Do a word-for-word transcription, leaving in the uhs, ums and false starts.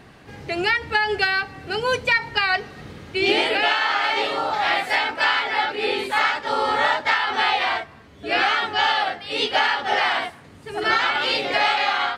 dengan bangga mengucapkan Dirgahayu S M K Negeri satu Rotamayat yang ke tiga belas. Semakin jaya.